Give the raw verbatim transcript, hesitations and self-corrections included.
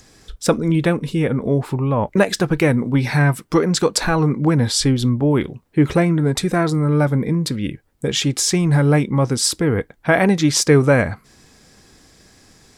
something you don't hear an awful lot. Next up again, we have Britain's Got Talent winner Susan Boyle, who claimed in a two thousand eleven interview that she'd seen her late mother's spirit. Her energy's still there.